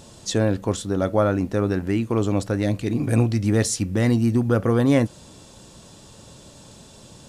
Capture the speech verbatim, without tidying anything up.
nel corso della quale all'interno del veicolo sono stati anche rinvenuti diversi beni di dubbia provenienza.